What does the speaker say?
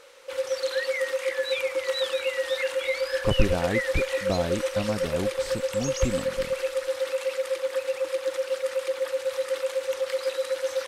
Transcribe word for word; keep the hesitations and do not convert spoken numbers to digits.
Copyright by Amadeux Multimedia.